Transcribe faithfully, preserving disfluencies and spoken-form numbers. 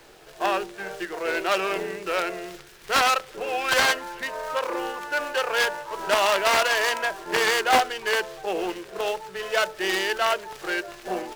Als die gröna lunden, där tog en kysseroten rätt och dagaren hela min nöt. Hon trått vill jag dela mitt bröd. Hon